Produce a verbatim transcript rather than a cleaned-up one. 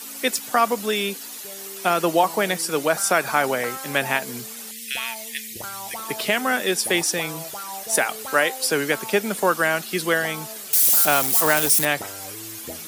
It's probably uh, the walkway next to the West Side Highway in Manhattan. The camera is facing south, right? So we've got the kid in the foreground. He's wearing um, around his neck